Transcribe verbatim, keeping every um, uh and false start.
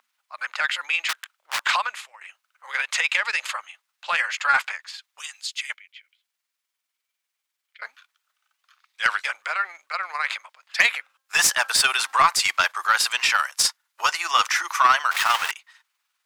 Them texter means you're, we're coming for you. We're going to take everything from you. Players, draft picks, wins, championships. Okay? Never again. Better, better than what I came up with. Take it. This episode is brought to you by Progressive Insurance. Whether you love true crime or comedy,